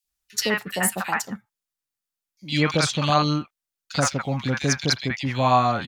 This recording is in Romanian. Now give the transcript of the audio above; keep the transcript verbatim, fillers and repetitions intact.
ce putem să facem. Eu personal, ca să completez perspectiva